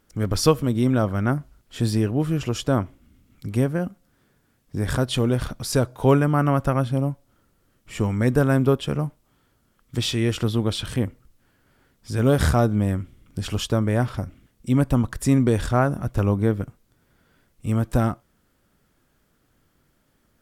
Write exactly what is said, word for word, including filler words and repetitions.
ובסוף מגיעים להבנה שזה ערבוב של שלושתם. גבר זה אחד שהולך, עושה הכל למען המטרה שלו, שעומד על העמדות שלו, ושיש לו זוג אשכים. זה לא אחד מהם, זה שלושתם ביחד. אם אתה מקצין באחד, אתה לא גבר. אם אתה